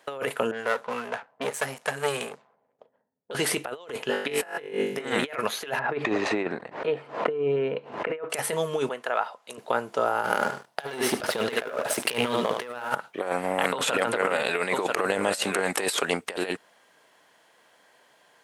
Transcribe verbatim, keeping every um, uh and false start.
con, la, con las piezas estas de los disipadores, las piezas de, de hierro, no sé si las has visto. Sí, sí, sí. Este, creo que hacen un muy buen trabajo en cuanto a, a la disipación de calor, así que no, no te va claro, no, a causar tanto problema. El único problema es simplemente eso, limpiarle el